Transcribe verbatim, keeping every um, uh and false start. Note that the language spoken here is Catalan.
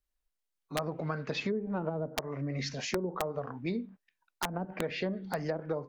La documentació generada per l'Administració Local de Rubí ha anat creixent al llarg del